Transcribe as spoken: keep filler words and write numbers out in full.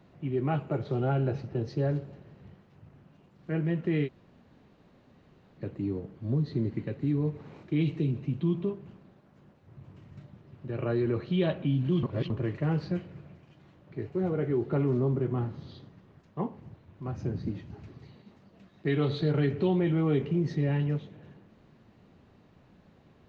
y demás personal asistencial realmente significativo, muy significativo que este Instituto de Radiología y Lucha contra el Cáncer, que después habrá que buscarle un nombre más, ¿no? más sencillo, pero se retome luego de quince años